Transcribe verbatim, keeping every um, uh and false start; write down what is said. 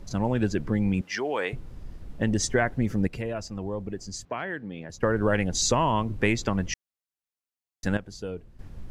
Not only does it bring me joy and distract me from the chaos in the world, but it's inspired me. I started writing a song based on a an episode